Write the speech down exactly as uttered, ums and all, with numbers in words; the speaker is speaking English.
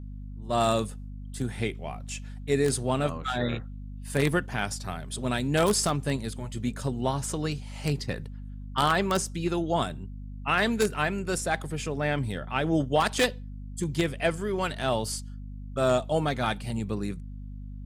love to hate watch. It is one of oh, my sure. favorite pastimes. When I know something is going to be colossally hated, I must be the one. I'm the I'm the sacrificial lamb here. I will watch it to give everyone else the, oh my God, can you believe